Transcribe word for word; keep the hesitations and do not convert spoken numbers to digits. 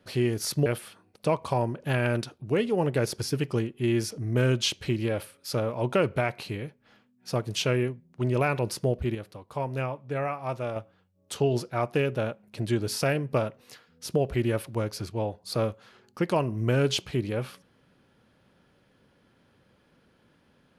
here, small p d f dot com, and where you want to go specifically is merge P D F. So I'll go back here so I can show you when you land on small p d f dot com. Now, there are other tools out there that can do the same, but small P D F works as well. So click on merge P D F.